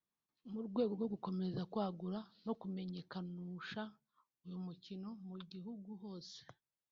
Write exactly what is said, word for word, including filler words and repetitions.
mu rwego rwo gukomeza kwagura no kumenyekanisha uyu mukino mu gihugu hose